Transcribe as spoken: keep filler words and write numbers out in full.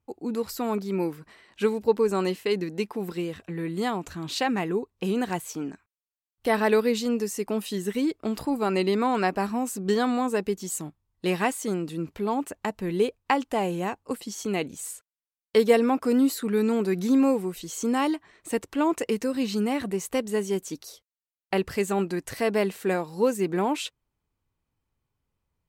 ou d'ourson en guimauve. Je vous propose en effet de découvrir le lien entre un chamallow et une racine. Car à l'origine de ces confiseries, on trouve un élément en apparence bien moins appétissant, les racines d'une plante appelée Altaea officinalis. Également connue sous le nom de guimauve officinale, cette plante est originaire des steppes asiatiques. Elle présente de très belles fleurs roses et blanches